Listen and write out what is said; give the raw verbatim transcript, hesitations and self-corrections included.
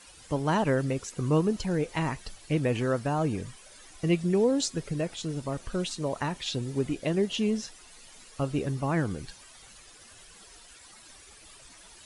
The latter makes the momentary act a measure of value, and ignores the connections of our personal action with the energies of the environment.